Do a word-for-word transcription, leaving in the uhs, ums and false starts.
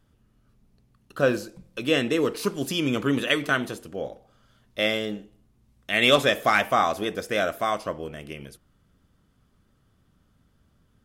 Because, again, they were triple teaming him pretty much every time he touched the ball. And and he also had five fouls. We had to stay out of foul trouble in that game as well.